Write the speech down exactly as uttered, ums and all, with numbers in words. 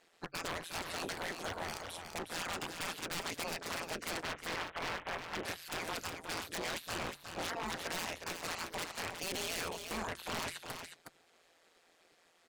E D U.